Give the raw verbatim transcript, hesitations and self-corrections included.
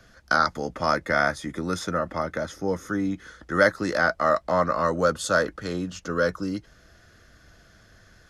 Apple Podcasts. You can listen to our podcast for free directly at our on our website page directly.